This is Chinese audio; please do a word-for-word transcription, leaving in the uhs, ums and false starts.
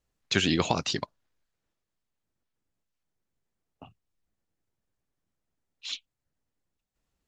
就是一个话题嘛。